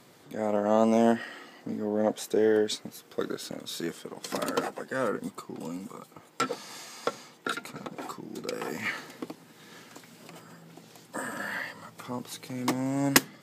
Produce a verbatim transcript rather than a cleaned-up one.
Got her on there. Let me go run upstairs. Let's plug this in and see if it'll fire up. I got it in cooling, but it's kind of a cool day. Alright, my pumps came on.